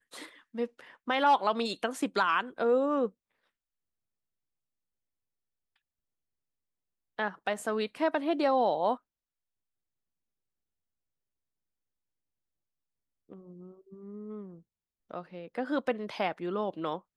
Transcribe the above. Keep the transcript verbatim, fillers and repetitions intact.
ไม่ไม่หรอกเรามีอีกตั้งสิบล้านเอออ่ะไปสวิตแค่ประเทศเดียวเหรออืมโอเคก็คือเป็นแถบยุโรปเนาะ